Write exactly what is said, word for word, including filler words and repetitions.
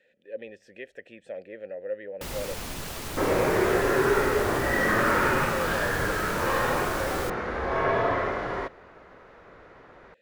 I mean, it's the gift that keeps on giving, or whatever you want to call it.